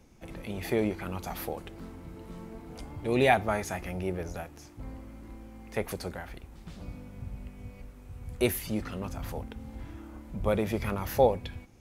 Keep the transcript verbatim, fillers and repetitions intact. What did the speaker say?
and you feel you cannot afford, the only advice I can give is that take photography if you cannot afford. But if you can afford,